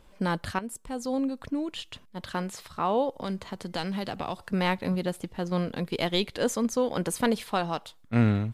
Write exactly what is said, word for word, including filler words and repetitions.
einer Transperson geknutscht, einer Transfrau, und hatte dann halt aber auch gemerkt, irgendwie, dass die Person irgendwie erregt ist und so. Und das fand ich voll hot. Mhm.